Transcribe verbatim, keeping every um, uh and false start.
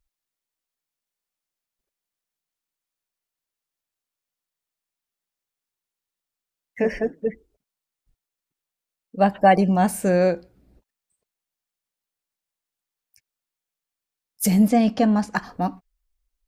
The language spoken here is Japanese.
ふふふ。わかります。全然いけます。あ、ま、